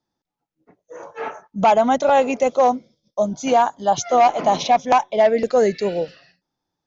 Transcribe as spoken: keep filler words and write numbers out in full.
Barometroa egiteko, ontzia, lastoa eta xafla erabiliko ditugu.